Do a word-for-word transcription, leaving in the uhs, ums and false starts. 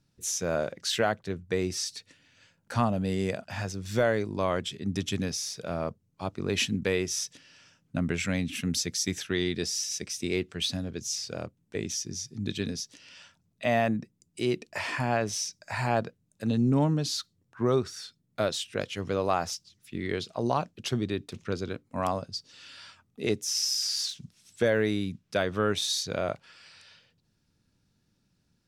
It's an extractive-based economy, has a very large indigenous uh, population base. Numbers range from sixty-three to sixty-eight percent of its uh, base is indigenous. And it has had an enormous growth uh, stretch over the last few years, a lot attributed to President Morales. It's very diverse. Uh,